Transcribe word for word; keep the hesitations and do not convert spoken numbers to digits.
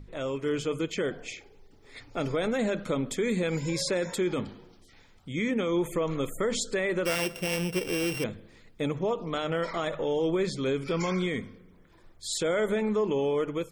elders of the church. And when they had come to him, he said to them, You know from the first day that I came to Asia, in what manner I always lived among you, serving the Lord with